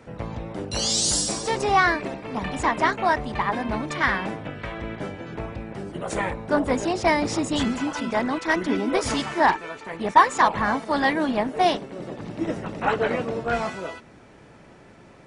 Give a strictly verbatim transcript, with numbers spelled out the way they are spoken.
就这样，两个小家伙抵达了农场。宫泽先生事先已经取得农场主人的许可，也帮小庞付了入园费。